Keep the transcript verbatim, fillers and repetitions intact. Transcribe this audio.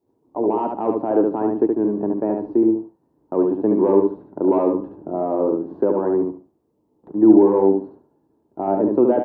a lot outside of science fiction and fantasy. I was just engrossed. I loved uh, discovering new worlds. Uh, and so that